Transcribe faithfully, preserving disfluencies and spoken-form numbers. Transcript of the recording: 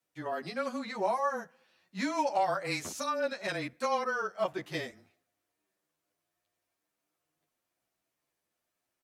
you are. And you know who you are? You are a son and a daughter of the King.